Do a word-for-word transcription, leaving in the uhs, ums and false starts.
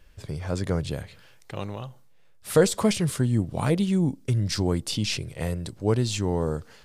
with me. How's it going, Jack? Going well. First question for you. Why do you enjoy teaching, and what is your